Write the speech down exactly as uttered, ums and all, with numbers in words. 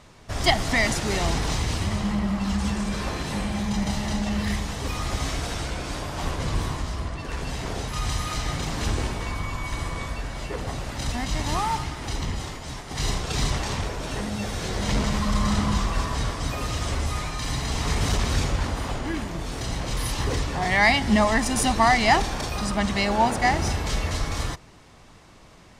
Death Ferris wheel. Charge it off. Alright, alright. No Ursa so far, yeah? Just a bunch of AWOLs, guys.